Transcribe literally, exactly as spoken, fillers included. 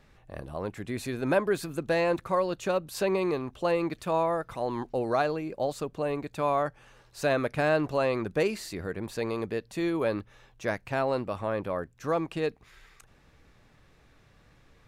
And I'll introduce you to the members of the band. Carla Chubb singing and playing guitar. Colin O'Reilly also playing guitar. Sam McCann playing the bass. You heard him singing a bit too. And Jack Callan behind our drum kit.